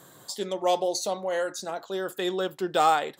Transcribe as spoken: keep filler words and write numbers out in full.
in the rubble somewhere. It's not clear if they lived or died.